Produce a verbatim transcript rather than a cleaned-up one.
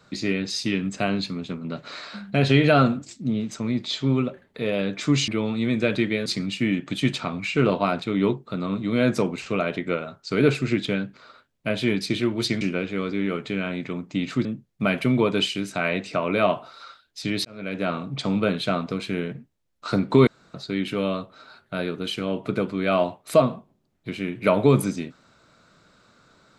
一些西人餐什么什么的，但实际上你从一出来，呃，初始中，因为你在这边情绪不去尝试的话，就有可能永远走不出来这个所谓的舒适圈。但是其实无形指的时候，就有这样一种抵触。买中国的食材调料，其实相对来讲成本上都是很贵，所以说，呃，有的时候不得不要放，就是饶过自己。